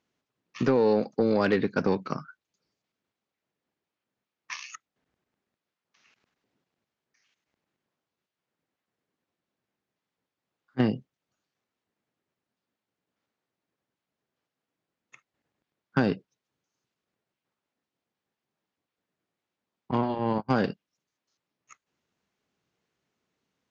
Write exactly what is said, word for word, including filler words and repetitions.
どう思われるかどうか。はい。はい。ああ、はい。